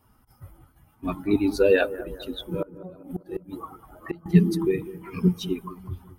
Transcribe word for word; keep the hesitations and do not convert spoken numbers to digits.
mabwiriza yakurikizwa biramutse bitegetswe n urukiko